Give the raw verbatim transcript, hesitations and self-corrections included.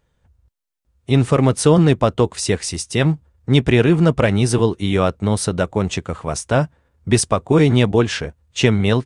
Информационный поток всех систем непрерывно пронизывал ее от носа до кончика хвоста, беспокоя не больше, чем мелкие